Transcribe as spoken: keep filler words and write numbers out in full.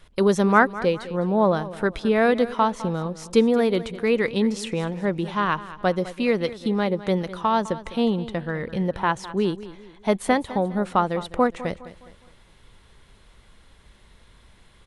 It was a marked day to Romola, for Piero di Cosimo, stimulated to greater industry on her behalf by the fear that he might have been the cause of pain to her in the past week, had sent home her father's portrait.